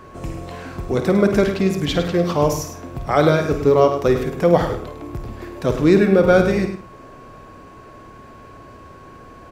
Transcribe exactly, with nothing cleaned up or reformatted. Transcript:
وتم التركيز بشكل خاص على اضطراب طيف التوحد، تطوير المبادئ